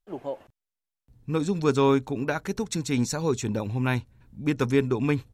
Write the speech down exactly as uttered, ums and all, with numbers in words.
ủng hộ. Nội dung vừa rồi cũng đã kết thúc chương trình Xã hội chuyển động hôm nay. Biên tập viên Đỗ Minh,